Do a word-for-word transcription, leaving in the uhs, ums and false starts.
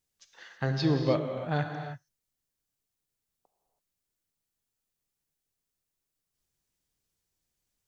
هنشوف بقى آه.